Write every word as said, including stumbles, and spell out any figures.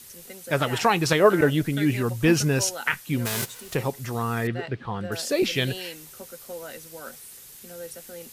Like As I was trying to say earlier, you can use your business acumen to help drive the conversation. The, the name Coca-Cola is worth. You know, there's definitely